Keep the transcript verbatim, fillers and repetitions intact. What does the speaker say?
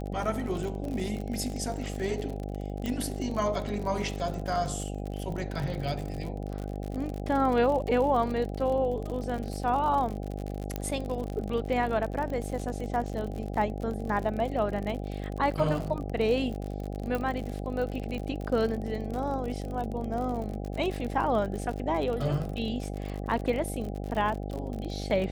maravilhoso. Eu comi, me senti satisfeito e não senti mal, aquele mal-estar de estar sobrecarregado, entendeu? Então, eu, eu amo. Eu tô usando só sem glúten agora pra ver se essa sensação de estar empanzinada melhora, né? Aí quando ah. eu comprei, meu marido ficou meio que criticando, dizendo, não, isso não é bom não. Enfim, falando. Só que daí hoje ah. eu fiz aquele assim, prato de chefe.